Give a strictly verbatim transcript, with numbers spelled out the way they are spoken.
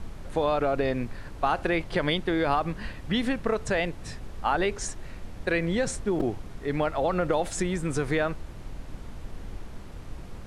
vor den Patrick am Interview haben. Wie viel Prozent, Alex, trainierst du immer On- und Off-Season, sofern